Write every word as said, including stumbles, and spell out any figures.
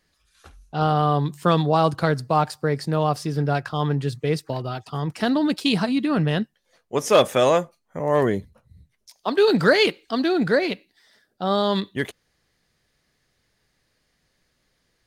Um, from Wildcards Box Breaks, no offseason dot com, and just baseball dot com. Kendall McKee, how you doing, man? What's up, fella? How are we? I'm doing great. I'm doing great. Um, You're